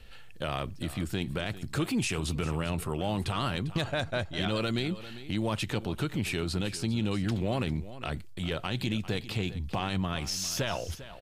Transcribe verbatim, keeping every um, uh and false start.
Uh, if you think back, the cooking shows have been around for a long time. yeah. You know what I mean? You watch a couple of cooking shows, the next thing you know, you're wanting, I, yeah, I could eat that cake by myself.